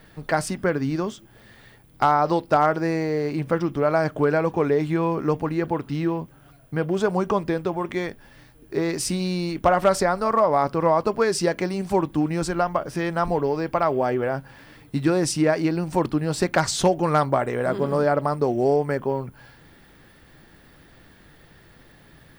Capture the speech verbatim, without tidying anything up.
casi perdidos, a dotar de infraestructura a las escuelas, los colegios, los polideportivos. Me puse muy contento porque, eh, si parafraseando a Robasto, Robasto pues decía que el infortunio se, se enamoró de Paraguay, ¿verdad? Y yo decía, y el infortunio se casó con Lambaré, ¿verdad? Uh-huh. Con lo de Armando Gómez, con...